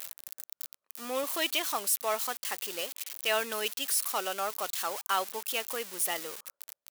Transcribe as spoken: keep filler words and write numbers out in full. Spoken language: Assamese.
মোৰ সৈতে সংস্পৰ্শত থাকিলে তেওঁৰ নৈতিক স্খলনৰ কথাও আওপকীয়াকৈ বুজালোঁ